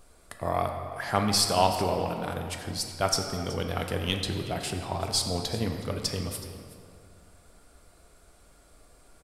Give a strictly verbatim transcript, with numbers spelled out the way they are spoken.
all right, how many staff do I want to manage? Because that's a thing that we're now getting into. We've actually hired a small team. We've got a team of